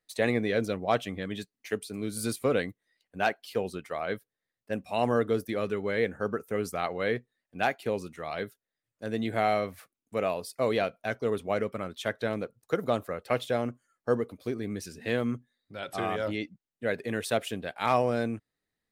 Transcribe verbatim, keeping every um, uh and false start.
standing in the end zone watching him. He just trips and loses his footing, and that kills a drive. Then Palmer goes the other way, and Herbert throws that way, and that kills a drive. And then you have, what else? Oh, yeah, Eckler was wide open on a check down that could have gone for a touchdown. Herbert completely misses him. That too, um, yeah. He, right, the interception to Allen.